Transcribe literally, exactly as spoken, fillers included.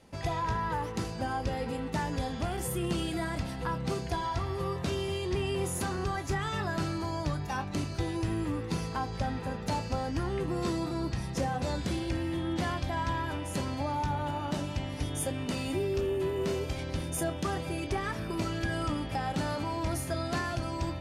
Bagai bintang yang bersinar, aku tahu ini semua jalanmu, tapi ku akan tetap menunggumu. Jangan tinggalkan semua sendiri seperti dahulu.